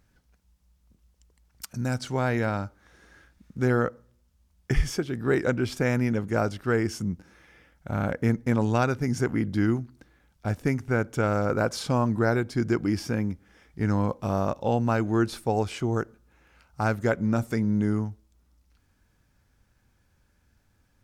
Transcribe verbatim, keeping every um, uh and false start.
And that's why uh, there is such a great understanding of God's grace. And uh, in, in a lot of things that we do, I think that uh, that song, Gratitude, that we sing, you know, uh, all my words fall short. I've got nothing new.